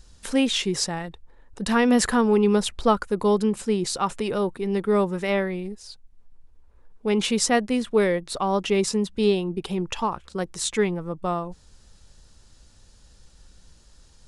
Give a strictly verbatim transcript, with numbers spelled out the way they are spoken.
"Fleece," she said, "the time has come when you must pluck the golden fleece off the oak in the grove of Ares." When she said these words, all Jason's being became taut like the string of a bow.